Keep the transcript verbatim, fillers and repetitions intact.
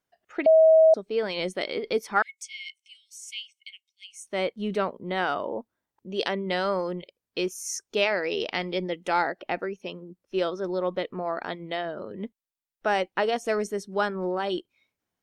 pretty feeling is that it's hard to feel safe in a place that you don't know. The unknown is scary, and in the dark, everything feels a little bit more unknown. But I guess there was this one light